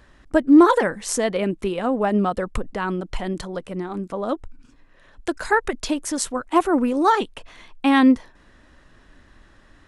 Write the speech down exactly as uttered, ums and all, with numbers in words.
"But, Mother," said Anthea when Mother put down the pen to lick an envelope, "the carpet takes us wherever we like, and—"